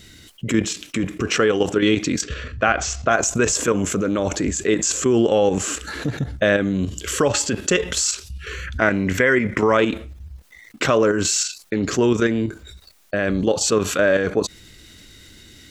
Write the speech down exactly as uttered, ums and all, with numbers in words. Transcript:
good good portrayal of the eighties. That's that's this film for the noughties. It's full of um, frosted tips and very bright colours in clothing. Um, lots of uh, what's